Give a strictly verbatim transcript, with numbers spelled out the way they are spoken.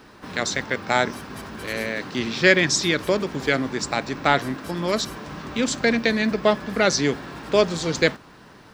que é o secretário é, que gerencia todo o governo do estado, de estar junto conosco, e o superintendente do Banco do Brasil, todos os deputados.